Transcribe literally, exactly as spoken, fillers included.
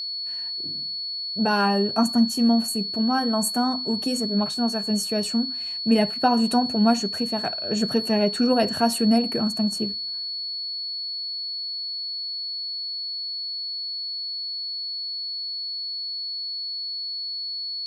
Bah, instinctivement, c'est pour moi l'instinct, ok, ça peut marcher dans certaines situations, mais la plupart du temps, pour moi, je préfère, je préférais toujours être rationnelle que instinctive.